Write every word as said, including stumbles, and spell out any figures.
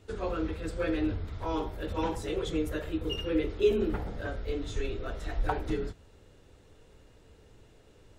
It's a problem because women aren't advancing, which means that people, women in uh, industry like tech don't do as